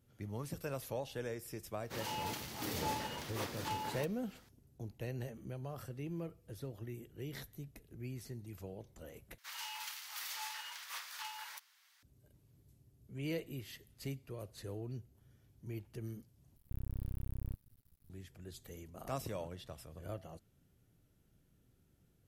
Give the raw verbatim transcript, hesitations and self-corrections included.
Wie muss man sich denn das vorstellen, jetzt die zwei Tage? Wir gehen zusammen und dann wir machen immer so ein bisschen richtungweisende Vorträge. Wie ist die Situation mit dem zum Beispiel das Thema? Das Jahr ist das, oder? Ja, das.